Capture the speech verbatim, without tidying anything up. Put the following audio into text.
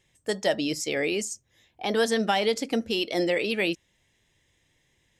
the W Series, and was invited to compete in their E-Race